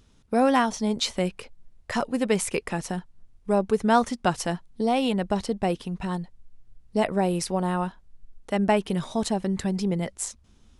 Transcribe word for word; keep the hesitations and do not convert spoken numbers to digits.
Roll out an inch thick, cut with a biscuit cutter, rub with melted butter, lay in a buttered baking pan. Let raise one hour, then bake in a hot oven twenty minutes.